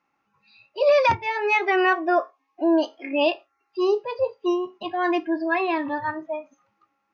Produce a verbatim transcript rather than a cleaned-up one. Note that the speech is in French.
Il est la dernière demeure d'Omiré, fille, petite-fille et grande épouse royale de Ramsès.